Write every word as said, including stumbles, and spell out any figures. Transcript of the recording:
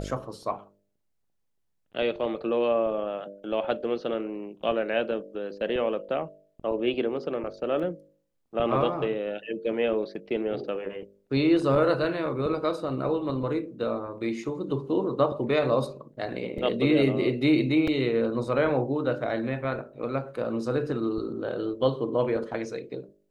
تشخص صح. ايوه فاهمك، اللي هو لو حد مثلا طالع العيادة بسريع ولا بتاع، او بيجري مثلا على السلالم، لا انا ضغطي اه هيبقى مية وستين مية وسبعين. في ظاهرة تانية بيقول لك أصلا أول ما المريض بيشوف الدكتور ضغطه بيعلى أصلا، يعني ضغطه دي دي بيعلى. دي, دي نظرية موجودة في علمية فعلا، يقول لك نظرية ال- البلط الأبيض، حاجة زي كده.